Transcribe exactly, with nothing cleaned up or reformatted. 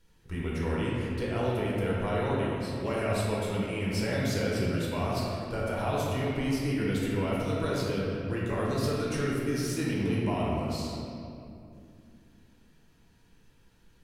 majority to elevate their priorities. White House spokesman Ian Sams says in response that the House G O P's eagerness to go after the president, regardless of the truth, is seemingly bottomless.